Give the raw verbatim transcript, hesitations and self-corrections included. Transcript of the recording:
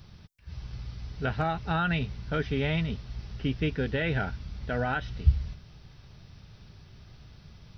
Laha ani Hoshiani Kifiko Deha Darasti.